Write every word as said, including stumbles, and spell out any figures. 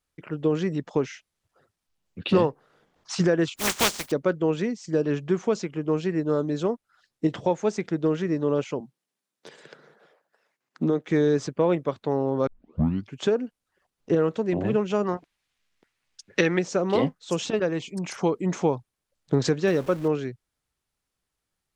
c'est que le danger il est proche. Ok. Non, s'il allège une fois, c'est qu'il n'y a pas de danger. S'il allège deux fois, c'est que le danger il est dans la maison. Et trois fois, c'est que le danger il est dans la chambre. Donc euh, ses parents ils partent en vacances toute seule et elle entend des bruits Ouais. dans le jardin. Et elle met sa main, Ok. son chien il allège une fois, une fois. Donc ça veut dire il n'y a pas de danger.